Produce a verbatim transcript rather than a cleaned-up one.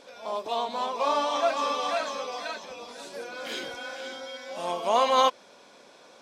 آقام آقام آقام